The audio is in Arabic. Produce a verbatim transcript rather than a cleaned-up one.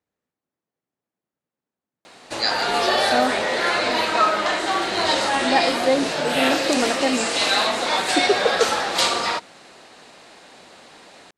اه. لا ازاي لازم نكتب مكاننا.